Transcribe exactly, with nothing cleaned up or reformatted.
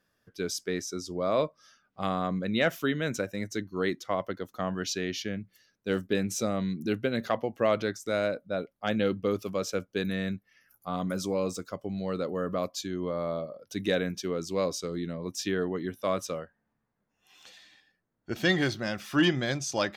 space as well. Um, and yeah, free mints, I think it's a great topic of conversation. There have been some, there have been a couple projects that, that I know both of us have been in, um, as well as a couple more that we're about to, uh, to get into as well. So, you know, let's hear what your thoughts are. The thing is, man, free mints, like